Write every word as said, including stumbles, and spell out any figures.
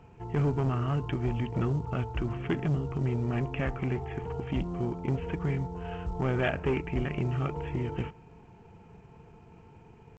Jeg håber meget, at du vil lytte med, og at du følger med på min Mindcare Collective profil på Instagram, hvor jeg hver dag deler indhold til